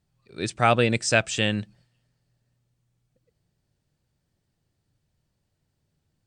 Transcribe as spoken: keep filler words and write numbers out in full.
is probably an exception.